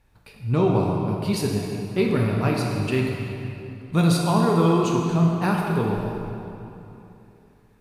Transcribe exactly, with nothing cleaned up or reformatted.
Noah, Melchizedek, Abraham, Isaac, and Jacob. Let us honor those who come after the law.